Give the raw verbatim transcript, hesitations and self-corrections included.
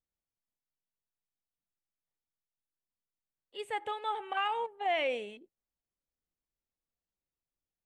Isso é tão normal, véi.